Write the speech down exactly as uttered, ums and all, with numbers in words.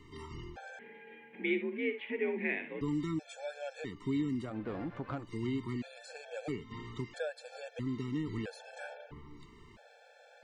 미국이 최룡해 중앙연합회 부위원장 등 북한 고위 관련 세 명을 독자 제재 명단에 올렸습니다.